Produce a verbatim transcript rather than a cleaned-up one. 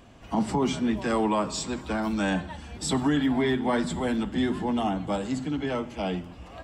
Unfortunately, Del like slipped down there. It's a really weird way to end a beautiful night, but he's going to be okay.